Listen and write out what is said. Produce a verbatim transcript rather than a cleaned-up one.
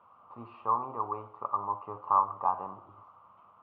Please show me the way to Ang Mo Kio Town Garden East.